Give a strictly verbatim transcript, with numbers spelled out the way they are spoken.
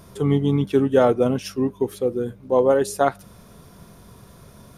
تو میبینی که رو گردنش چروک افتاده، باورش سخته.